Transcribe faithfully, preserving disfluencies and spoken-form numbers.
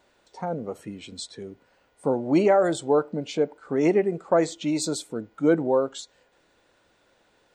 ten of Ephesians two. For we are his workmanship, created in Christ Jesus for good works,